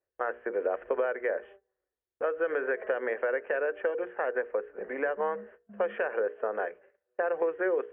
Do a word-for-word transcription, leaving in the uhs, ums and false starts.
مسیر رفت و برگشت. لازم ذکر محور کرج چالوس هدف فاصله بیلقان تا شهرستانک در حوزه